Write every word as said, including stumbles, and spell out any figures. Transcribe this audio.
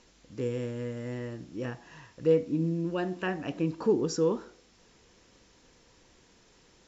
then ya then in one time I can cook also